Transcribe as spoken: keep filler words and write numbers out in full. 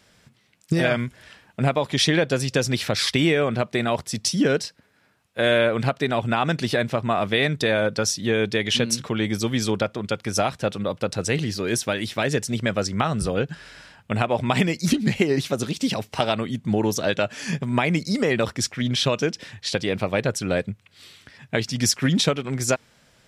Ja. Ähm, und habe auch geschildert, dass ich das nicht verstehe und habe den auch zitiert äh, und habe den auch namentlich einfach mal erwähnt, der, dass ihr der geschätzte mhm. Kollege sowieso das und das gesagt hat und ob das tatsächlich so ist, weil ich weiß jetzt nicht mehr, was ich machen soll. Und habe auch meine E-Mail, ich war so richtig auf Paranoid-Modus, Alter, meine E-Mail noch gescreenshottet, statt die einfach weiterzuleiten. Habe ich die gescreenshottet und gesagt,